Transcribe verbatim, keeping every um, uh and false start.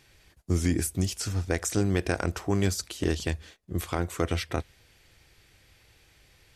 Sie ist nicht zu verwechseln mit der Antoniuskirche im Frankfurter Stadtbild.